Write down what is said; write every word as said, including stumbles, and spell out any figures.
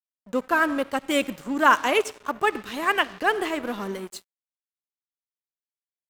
दोकानमे कतेक धूरा अछि आ बड्ड भयानक गन्ध आबि रहल अछि।